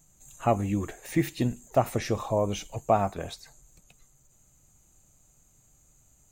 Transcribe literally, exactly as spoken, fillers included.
Hawwe hjoed fyftjin tafersjochhâlders op paad west.